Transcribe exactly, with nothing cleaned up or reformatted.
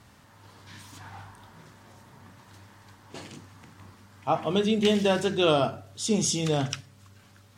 好，我们今天的这个信息呢，